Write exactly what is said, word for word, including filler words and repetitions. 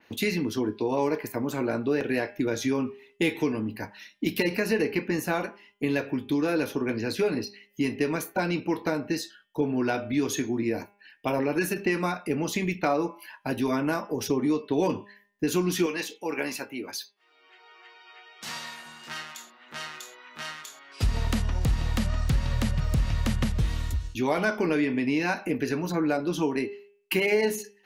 muchísimo, sobre todo ahora que estamos hablando de reactivación económica. ¿Y qué hay que hacer? Hay que pensar en la cultura de las organizaciones y en temas tan importantes como la bioseguridad. Para hablar de este tema hemos invitado a Joana Osorio Tobón, de Soluciones Organizativas. Joana, con la bienvenida, empecemos hablando sobre qué es